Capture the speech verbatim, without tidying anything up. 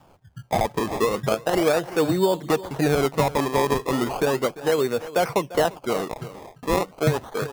Good. But anyway, so we won't get to hear the top on the road on the show, but today we have a special guest journal.